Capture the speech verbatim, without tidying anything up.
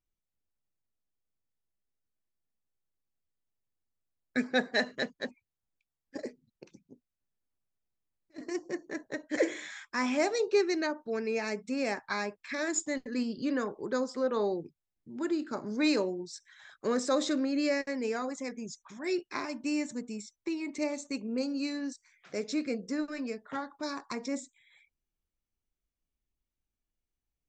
I haven't given up on the idea. I constantly, you know, those little, what do you call reels on social media, and they always have these great ideas with these fantastic menus that you can do in your crock pot. I just